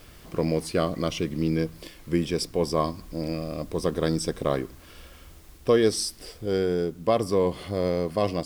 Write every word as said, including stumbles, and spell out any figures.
promocja naszej gminy wyjdzie spoza, poza granice kraju. To jest bardzo ważna